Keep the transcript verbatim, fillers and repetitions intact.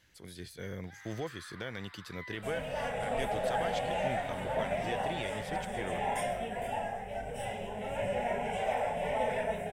Вот здесь, в офисе, да, на Никитина три бэ, бегают собачки, ну, там буквально две-три, они все чипированы.